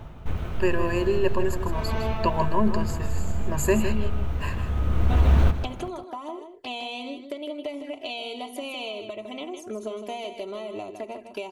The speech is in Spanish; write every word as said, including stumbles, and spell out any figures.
pero él le pones como su tono, entonces, no sé. Es como tal, él técnicamente él hace varios géneros, no solamente el tema de la chaca que